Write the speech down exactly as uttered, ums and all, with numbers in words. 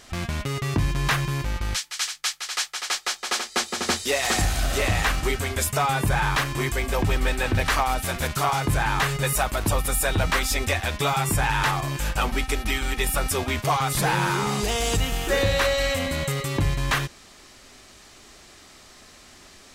Yeah, yeah, we bring the stars out. We bring the women and the cars and the cards out. Let's have a toast, a celebration, get a glass out. And we can do this until we pass out. Let it rain.